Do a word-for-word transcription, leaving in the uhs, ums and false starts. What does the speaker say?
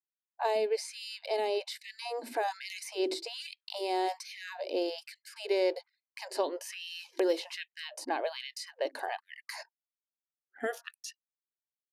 I receive N I H funding from N I C H D and have a completed consultancy relationship that's not related to the current work. Perfect.